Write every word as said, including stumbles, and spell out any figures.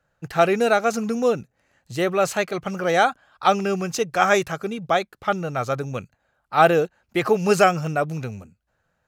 आं थारैनो रागा जोंदोंमोन जेब्ला साइकेल फानग्राया आंनो मोनसे गाहाय थाखोनि बाइक फान्नो नाजादोंमोन आरो बेखौ मोजां होन्ना बुंदोंमोन।